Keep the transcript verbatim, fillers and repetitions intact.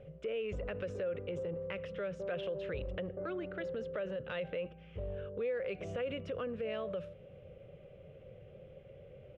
Today's episode is an extra special treat, an early Christmas present, I think. We're excited to unveil the